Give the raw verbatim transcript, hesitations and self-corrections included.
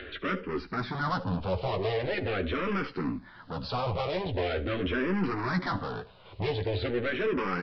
Script was specially written for Fort Laramie by John Lifton, with sound buttons by Bill James and Ray Kemper. Musical supervision by